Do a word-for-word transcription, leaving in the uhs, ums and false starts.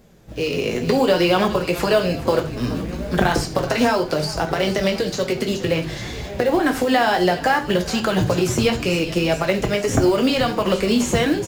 Eh, duro, digamos, porque fueron por, por tres autos, aparentemente un choque triple. Pero bueno, fue la, la C A P, los chicos, los policías que, que aparentemente se durmieron por lo que dicen.